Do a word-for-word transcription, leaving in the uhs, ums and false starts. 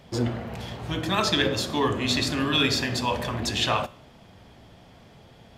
We can ask you about the score review system. It really seems to like come into sharp